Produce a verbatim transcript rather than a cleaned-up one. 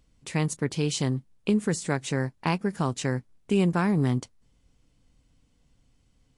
transportation, infrastructure, agriculture, the environment.